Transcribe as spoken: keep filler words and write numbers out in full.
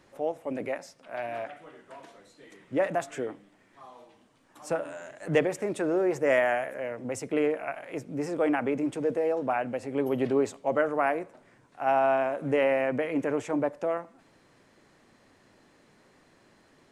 forth from the guest. Uh, that's what your dogs are staying. Yeah, that's true. So uh, the best thing to do is the, uh, basically, uh, is, this is going a bit into detail, but basically what you do is override uh, the introduction vector